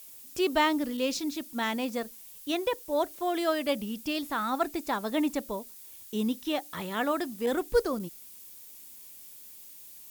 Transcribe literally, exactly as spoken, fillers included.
Citibank relationship manager എന്റെ പോർട്ട്ഫോളിയോയുടെ details ആവർത്തിച്ച് അവഗണിച്ചപ്പോ എനിക്ക് അയാളോട് വെറുപ്പ് തോന്നി.